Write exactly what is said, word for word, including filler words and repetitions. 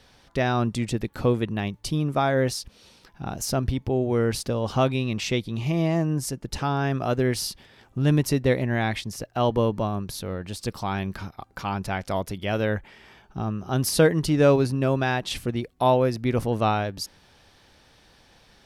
down due to the covid nineteen virus. Uh, some people were still hugging and shaking hands at the time. Others limited their interactions to elbow bumps or just declined co- contact altogether. Um, uncertainty, though, was no match for the always beautiful vibes.